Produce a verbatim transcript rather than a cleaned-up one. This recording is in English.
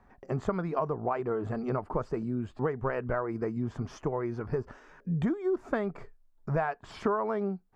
and some of the other writers, and, you know, of course, they used Ray Bradbury, they used some stories of his. Do you think that Serling